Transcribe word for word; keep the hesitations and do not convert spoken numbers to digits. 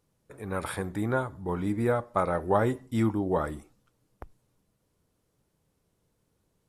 En Argentina, Bolivia, Paraguay y Uruguay.